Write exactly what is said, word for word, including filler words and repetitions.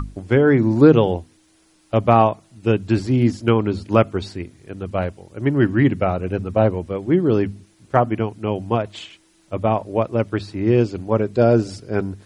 very little about the disease known as leprosy in the Bible. I mean, we read about it in the Bible, but we really probably don't know much about what leprosy is and what it does. And